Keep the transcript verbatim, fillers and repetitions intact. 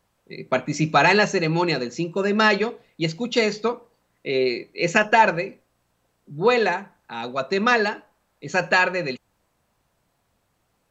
eh, participará en la ceremonia del cinco de mayo, y escuche esto, eh, esa tarde vuela a Guatemala, esa tarde del